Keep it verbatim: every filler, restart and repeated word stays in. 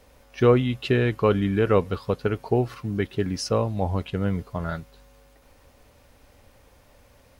جایی که گالیله را به خاطر کفر به کلیسا محاکمه میکنند